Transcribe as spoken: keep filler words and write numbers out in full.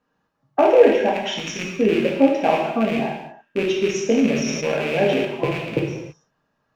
Other attractions include the Hotel Cognac, which is famous for alleged haunted places.